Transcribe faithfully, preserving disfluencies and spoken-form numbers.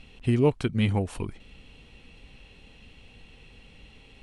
He looked at me hopefully.